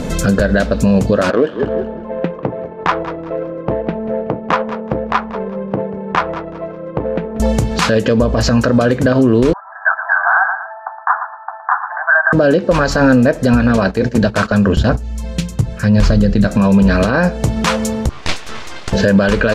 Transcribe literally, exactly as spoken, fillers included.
agar dapat mengukur arus. Saya coba pasang terbalik dahulu. Balik pemasangan led, jangan khawatir tidak akan rusak, hanya saja tidak mau menyala. Saya balik lagi.